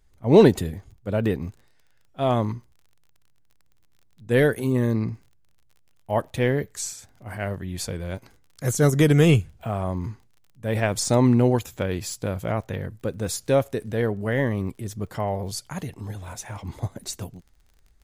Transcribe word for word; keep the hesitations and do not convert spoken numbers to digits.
I wanted to, but I didn't. Um, they're in Arc'teryx, or however you say that. That sounds good to me. Um, they have some North Face stuff out there, but the stuff that they're wearing is because I didn't realize how much the